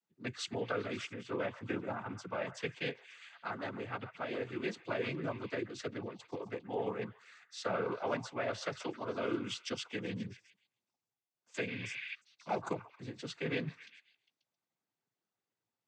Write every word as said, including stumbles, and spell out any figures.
make small donations or they can do without having to buy a ticket. And then we had a player who is playing on the day that said they wanted to put a bit more in. So I went away, I set up one of those Just Giving things. Oh, cool. Is it Just Giving?